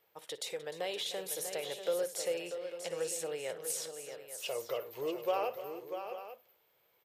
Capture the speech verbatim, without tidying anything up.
of determination, sustainability, and resilience. So we've got rhubarb,